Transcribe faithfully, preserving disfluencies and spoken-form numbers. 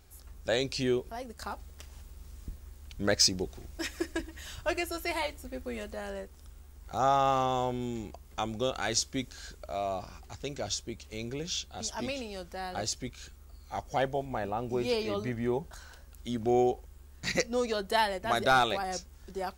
Thank you. I like the cup. Merci beaucoup. Okay, so say hi to people in your dialect. Um, I'm going. I speak. Uh, I think I speak English. I, speak, I mean, in your dialect. I speak Akwa Ibom, my language. Yeah, Ibibio, Igbo. No, your dialect. That's my the dialect. Akwa, the